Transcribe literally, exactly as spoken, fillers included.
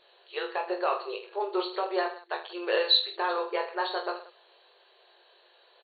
kilka tygodni. Fundusz Zdrowia w takim szpitalu jak nasz, no to